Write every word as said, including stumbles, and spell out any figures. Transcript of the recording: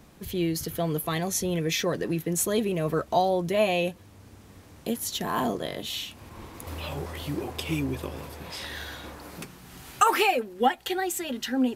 refused to film the final scene of a short that we've been slaving over all day. It's childish. How are you okay with all of this? Okay, what can I say to terminate